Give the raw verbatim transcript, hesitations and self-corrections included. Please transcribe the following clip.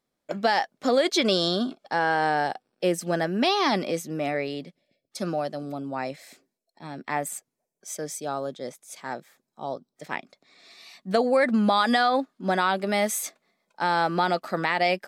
but polygyny uh, is when a man is married to more than one wife, um, as sociologists have all defined. The word mono, monogamous, uh, monochromatic,